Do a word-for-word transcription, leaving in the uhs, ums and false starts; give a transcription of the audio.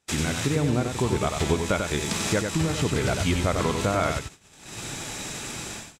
Crea un arco de bajo voltaje que actúa sobre la pieza rota.